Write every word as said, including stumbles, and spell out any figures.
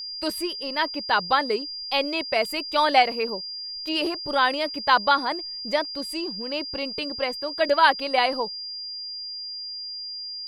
ਤੁਸੀਂ ਇਨ੍ਹਾਂ ਕਿਤਾਬਾਂ ਲਈ ਇੰਨੇ ਪੈਸੇ ਕਿਉਂ ਲੈ ਰਹੇ ਹੋ? ਕੀ ਇਹ ਪੁਰਾਣੀਆਂ ਕਿਤਾਬਾਂ ਹਨ ਜਾਂ ਤੁਸੀਂ ਹੁਣੇ ਪ੍ਰਿੰਟਿੰਗ ਪ੍ਰੈਸ ਤੋਂ ਕਢਵਾ ਕੇ ਲਿਆਏ ਹੋ?